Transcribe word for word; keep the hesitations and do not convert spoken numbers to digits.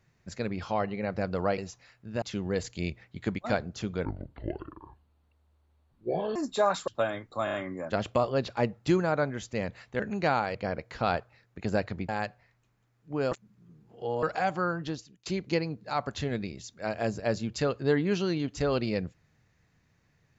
It's going to be hard. You're going to have to have the right. Is that too risky? You could be what? cutting too good of a player. Why is Josh playing playing again? Josh Butledge, I do not understand. There's a guy got to cut because that could be that will forever just keep getting opportunities as as utility. They're usually utility and